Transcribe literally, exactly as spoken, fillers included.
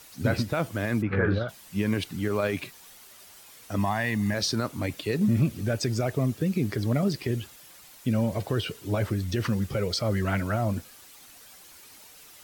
that's tough, man, because yeah. you understand, you're like, am I messing up my kid? Mm-hmm. That's exactly what I'm thinking. Because when I was a kid, you know, of course, life was different. We played outside, we ran around.